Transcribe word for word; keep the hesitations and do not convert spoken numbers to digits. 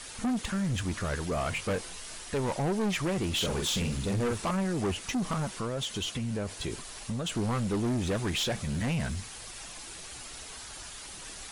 Three times we tried to rush, but they were always ready, so it seemed, and their fire was too hot for us to stand up to, unless we wanted to lose every second man.